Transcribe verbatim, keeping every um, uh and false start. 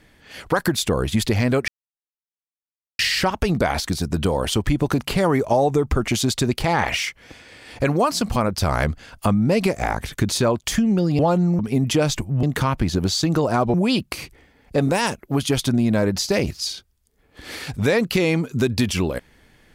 Record stores used to hand out shopping baskets at the door so people could carry all their purchases to the cash. And once upon a time, a mega act could sell two million one in just one copies of a single album a week. And that was just in the United States. Then came the digital era.